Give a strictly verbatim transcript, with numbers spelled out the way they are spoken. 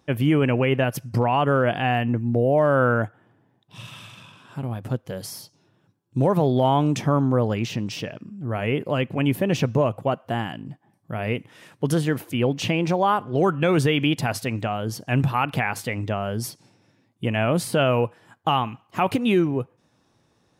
of you in a way that's broader and more, how do I put this? More of a long-term relationship, right? Like when you finish a book, what then, right? Well, does your field change a lot? Lord knows A B testing does and podcasting does, you know? So um, how can you